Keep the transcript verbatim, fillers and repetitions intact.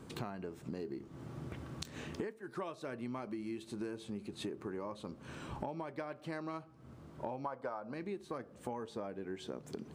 kind of, maybe. If you're cross-eyed, you might be used to this, and you can see it pretty awesome. Oh my God, camera. Oh my God. Maybe it's like far-sighted or something.